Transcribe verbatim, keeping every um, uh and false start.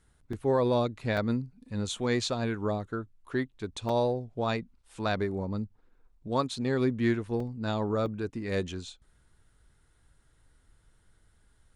Before a log cabin, in a sway-sided rocker, creaked a tall, white, flabby woman, once nearly beautiful, now rubbed at the edges.